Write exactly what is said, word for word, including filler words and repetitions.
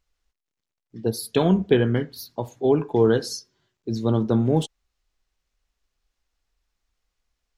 The stone pyramids of Old Kores is one of the most